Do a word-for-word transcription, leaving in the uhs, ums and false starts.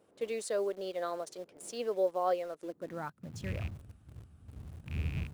To do so would need an almost inconceivable volume of liquid rock material.